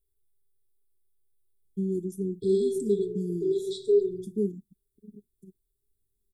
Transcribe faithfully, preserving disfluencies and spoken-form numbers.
E eles não têm essa ideia. Tipo,